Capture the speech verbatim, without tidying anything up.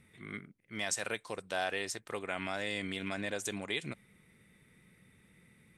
mm, me hace recordar ese programa de Mil Maneras de Morir, ¿no?